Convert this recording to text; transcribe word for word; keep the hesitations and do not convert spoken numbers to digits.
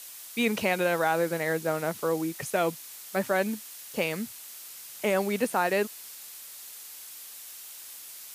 be in Canada rather than Arizona for a week. So my friend came and we decided